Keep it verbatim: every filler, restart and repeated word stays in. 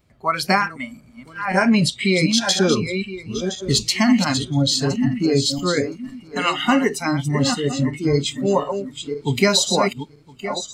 What does that mean? That means pH two is ten times more acidic than pH three and one hundred times more acidic than pH four. Well, guess what?